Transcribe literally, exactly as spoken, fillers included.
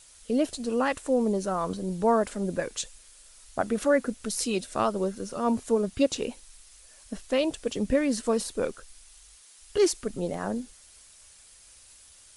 He lifted the light form in his arms and bore it from the boat. But before he could proceed farther with his arm full of pity, a faint but imperious voice spoke. "Please put me down."